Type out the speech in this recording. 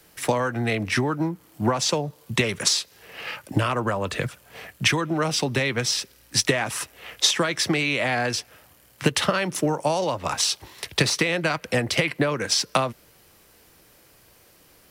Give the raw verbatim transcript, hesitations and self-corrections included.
Florida named Jordan Russell Davis, not a relative. Jordan Russell Davis' death strikes me as the time for all of us to stand up and take notice of